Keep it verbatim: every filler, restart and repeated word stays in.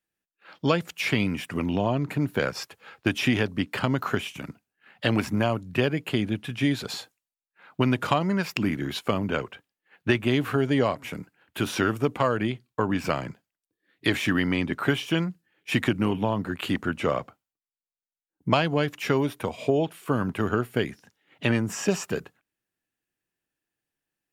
Life changed when Lon confessed that she had become a Christian and was now dedicated to Jesus. When the communist leaders found out, they gave her the option to serve the party or resign. If she remained a Christian, she could no longer keep her job. My wife chose to hold firm to her faith and insisted